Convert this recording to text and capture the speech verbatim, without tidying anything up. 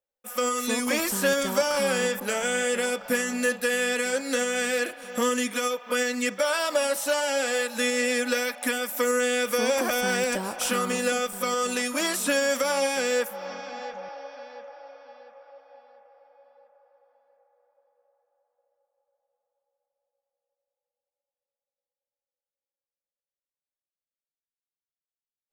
If only we survive, light up in the dead of night. Only glow when you're by my side. Live like a forever high. Show me love, only we survive.